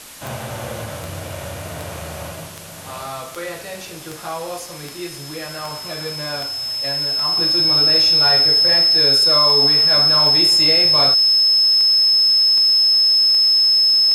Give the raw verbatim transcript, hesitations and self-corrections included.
Uh, pay attention to how awesome it is. We are now having uh, an amplitude modulation like effect, uh, so we have now V C A, but